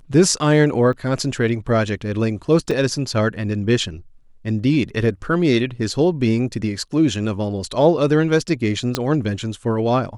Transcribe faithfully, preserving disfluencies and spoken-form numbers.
This iron ore concentrating project had lain close to Edison's heart and ambition. Indeed, it had permeated his whole being to the exclusion of almost all other investigations or inventions for a while.